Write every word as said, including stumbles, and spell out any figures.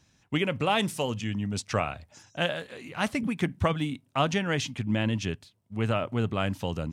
We're going to blindfold you and you must try. Uh, I think we could probably, our generation could manage it with a, with a blindfold on.